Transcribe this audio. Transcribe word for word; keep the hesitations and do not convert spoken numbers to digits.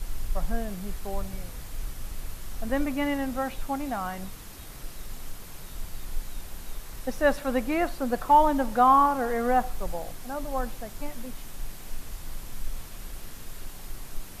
for whom he foreknew. And then beginning in verse twenty-nine, it says, for the gifts and the calling of God are irrevocable. In other words, they can't be changed.